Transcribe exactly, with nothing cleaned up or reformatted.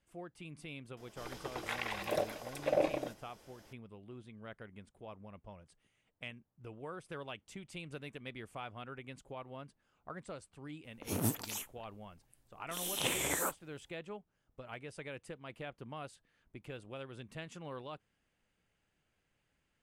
fourteen teams, of which Arkansas is one of them. The only team in the top fourteen with a losing record against quad one opponents. And the worst, there were like two teams I think that maybe are five hundred against quad ones. Arkansas is three and eight against quad ones. So I don't know what they do for the rest of their schedule, but I guess I got to tip my cap to Muss because whether it was intentional or luck.